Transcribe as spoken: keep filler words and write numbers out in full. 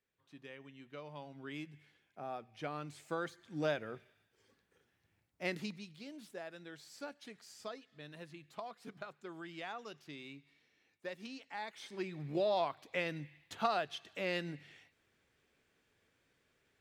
Today, when you go home, read uh, John's first letter. And he begins that, and there's such excitement as he talks about the reality that he actually walked and touched and